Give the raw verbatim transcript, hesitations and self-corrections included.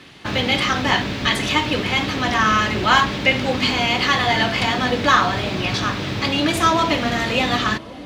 เป็นได้ทั้งแบบอาจจะแค่ผิวแห้งธรรมดาหรือว่าเป็นภูมิแพ้ทานอะไรแล้วแพ้มาหรือเปล่าอะไรอย่างเงี้ยค่ะอันนี้ไม่ทราบว่าเป็นมานานหรือยังนะคะ